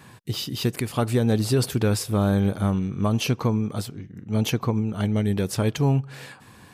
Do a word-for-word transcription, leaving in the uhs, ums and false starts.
Ich, ich hätte gefragt, wie analysierst du das? Weil ähm, manche kommen, also manche kommen einmal in der Zeitung